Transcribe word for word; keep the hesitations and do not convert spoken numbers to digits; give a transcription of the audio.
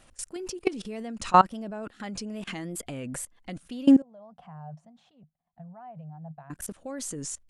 Squinty could hear them talking about hunting the hens' eggs and feeding the little calves and sheep and riding on the backs of horses.